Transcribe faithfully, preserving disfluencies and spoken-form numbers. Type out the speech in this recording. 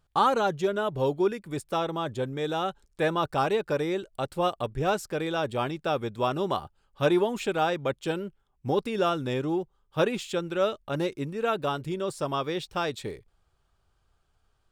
આ રાજ્યના ભૌગોલિક વિસ્તારમાં જન્મેલા તેમાં કાર્ય કરેલ અથવા અભ્યાસ કરેલા જાણીતા વિદ્વાનોમાં હરિવંશરાય બચ્ચન, મોતીલાલ નેહરુ, હરીશ ચંદ્ર અને ઇન્દિરા ગાંધીનો સમાવેશ થાય છે.